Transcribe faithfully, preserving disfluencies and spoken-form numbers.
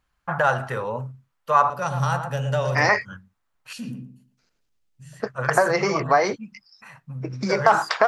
आप डालते हो तो आपका हाथ गंदा हो हैं? जाता है। अबे सुनो। अरे भाई, ये अबे आपका